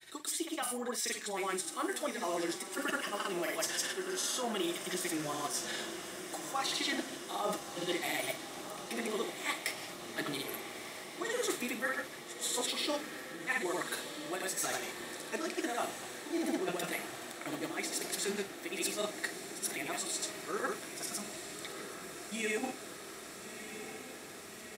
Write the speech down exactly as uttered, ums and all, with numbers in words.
Go seek out four to six wines under twenty dollars, different alcohol whites. There's so many interesting ones. Question of the day. Give me a little hack like me. What is your favorite social network website? I'd like to pick it up. What thing? I don't know, MySpace, Facebook, Stand House, or you.